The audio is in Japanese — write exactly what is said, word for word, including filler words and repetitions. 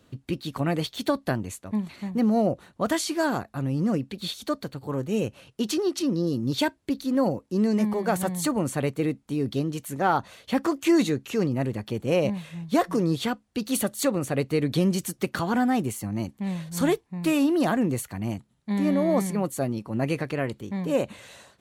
いっぴきこの間引き取ったんですと、うんうん、でも私があの犬をいっぴき引き取ったところでいちにちににひゃくぴきの犬猫が殺処分されてるっていう現実がひゃくきゅうじゅうきゅうになるだけで、うんうん、約にひゃくぴき殺処分されている現実って変わらないですよね、うんうんうん、それって意味あるんですかねっていうのを杉本さんにこう投げかけられていて、うん